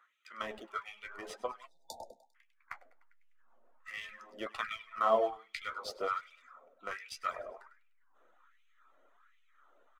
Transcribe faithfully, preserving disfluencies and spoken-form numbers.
to make it only visible. And you can now close the layer style.